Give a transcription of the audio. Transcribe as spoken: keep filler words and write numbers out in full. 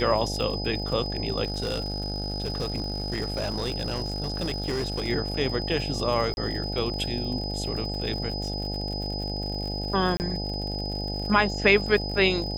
you're also a big cook and you like to to cook for your family, and I was, I was kind of curious what your favorite dishes are, or your go-to sort of favorites. Um, my favorite thing